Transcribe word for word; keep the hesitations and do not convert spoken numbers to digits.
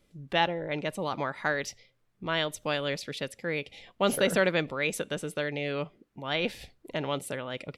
better and gets a lot more heart. Mild spoilers for Schitt's Creek. Once sure. they sort of embrace that this is their new life, and once they're like, okay,